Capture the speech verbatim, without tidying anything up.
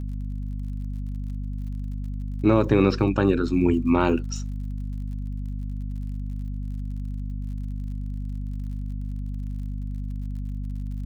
No, tengo unos compañeros muy malos.